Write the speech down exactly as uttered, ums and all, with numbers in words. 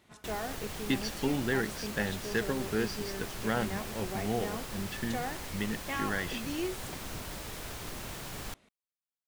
Its full lyrics span several verses that run of more than two minute duration.